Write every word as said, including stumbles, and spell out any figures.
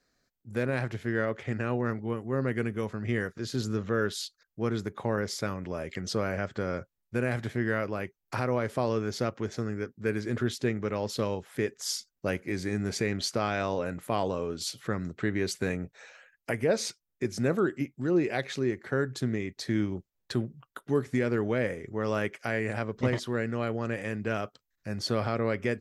then I have to figure out, okay, now where I'm going, where am I going to go from here? If this is the verse, what does the chorus sound like? And so I have to, then I have to figure out, like, how do I follow this up with something that, that is interesting, but also fits, like is in the same style and follows from the previous thing. I guess it's never really actually occurred to me to, to work the other way, where like I have a place where I know I want to end up. And so how do I get